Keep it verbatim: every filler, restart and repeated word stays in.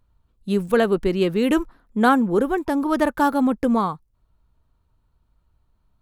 இவ்வளவு பெரிய வீடும் நான் ஒருவன் தங்குவதற்காக மட்டுமா?